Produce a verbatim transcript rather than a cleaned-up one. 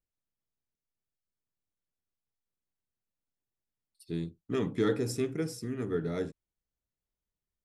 Sei. Não, pior que é sempre assim, na verdade.